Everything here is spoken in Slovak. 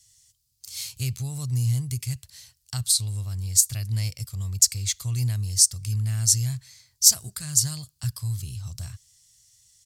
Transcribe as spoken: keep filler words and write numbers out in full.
Jej pôvodný handicap, absolvovanie strednej ekonomickej školy namiesto gymnázia, sa ukázal ako výhoda.